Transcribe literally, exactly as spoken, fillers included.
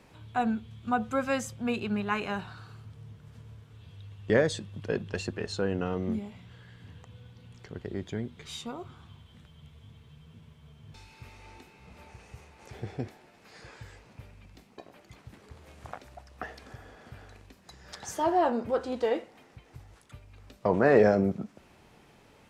Um, my brother's meeting me later. Yeah, it should, it, there should be soon. Um, yeah. Can I get you a drink? Sure. So, um, what do you do? Oh, me? Um,